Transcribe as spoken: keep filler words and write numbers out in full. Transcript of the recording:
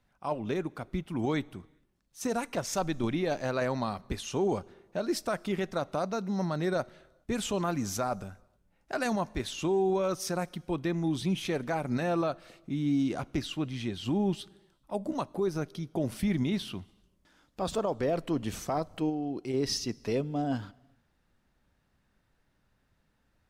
ao ler o capítulo oito. Será que a sabedoria ela é uma pessoa? Ela está aqui retratada de uma maneira personalizada. Ela é uma pessoa? Será que podemos enxergar nela e a pessoa de Jesus? Alguma coisa que confirme isso? Pastor Alberto, de fato, esse tema